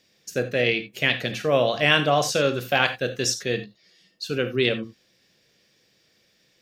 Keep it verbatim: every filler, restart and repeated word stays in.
that they can't control, and also the fact that this could sort of re